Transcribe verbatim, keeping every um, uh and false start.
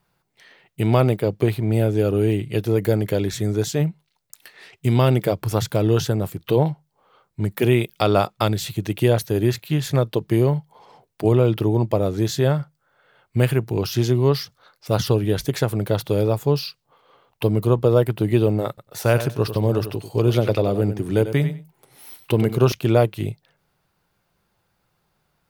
η μάνικα που έχει μία διαρροή γιατί δεν κάνει καλή σύνδεση, η μάνικα που θα σκαλώσει ένα φυτό, μικρή αλλά ανησυχητική αστερίσκη σε ένα τοπίο που όλα λειτουργούν παραδείσια, μέχρι που ο σύζυγος θα σοριαστεί ξαφνικά στο έδαφος, το μικρό παιδάκι του γείτονα θα έρθει προς το μέρος του χωρίς να καταλαβαίνει τι βλέπει, το μικρό σκυλάκι